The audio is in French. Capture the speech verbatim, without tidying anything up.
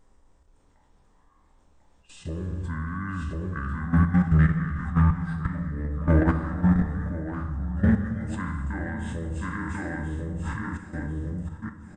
Santé, santé, santé, santé, santé.